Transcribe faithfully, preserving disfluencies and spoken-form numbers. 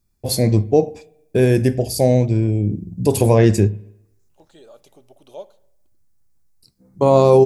pour cent de pop et dix pour cent de d'autres variétés. Ok, ah, t'écoutes beaucoup de rock? Bah,